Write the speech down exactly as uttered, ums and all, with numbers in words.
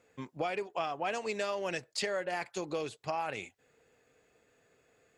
Why do uh, why don't we know when a pterodactyl goes potty?